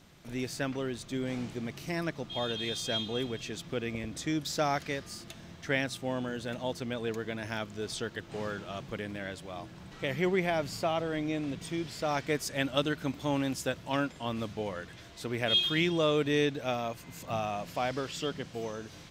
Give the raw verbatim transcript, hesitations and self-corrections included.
The assembler is doing the mechanical part of the assembly, which is putting in tube sockets, transformers, and ultimately we're going to have the circuit board uh, put in there as well. Okay, here we have soldering in the tube sockets and other components that aren't on the board. So we had a preloaded uh, uh, fiber circuit board